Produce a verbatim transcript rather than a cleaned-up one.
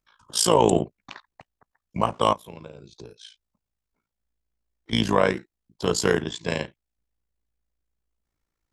So my thoughts on that is this. He's right to a certain extent.